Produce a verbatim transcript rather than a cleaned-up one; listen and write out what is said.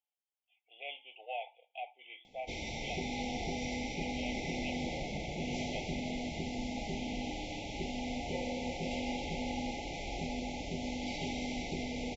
L'aile de droite, appelée stade